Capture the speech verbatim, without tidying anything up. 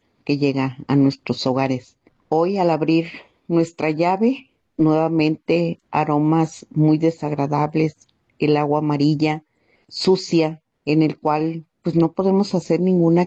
que llega a nuestros hogares. Hoy, al abrir nuestra llave, nuevamente aromas muy desagradables, el agua amarilla, sucia, en el cual pues no podemos hacer ninguna